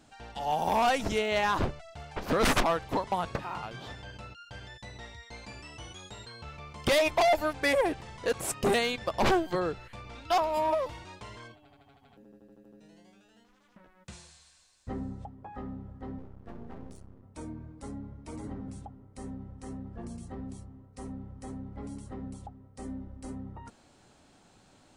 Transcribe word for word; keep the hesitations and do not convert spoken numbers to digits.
Aw, yeah! First hardcore montage. Game over, man! It's game over! No!